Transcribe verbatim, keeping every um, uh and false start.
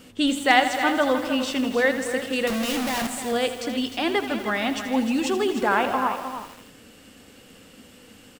He says from the location where the cicada made that slit to the end of the branch will usually die off.